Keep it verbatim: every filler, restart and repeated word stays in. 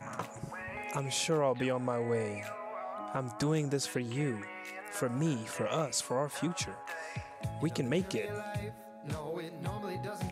I'm sure I'll be on my way. I'm doing this for you, for me, for us, for our future. We can make it.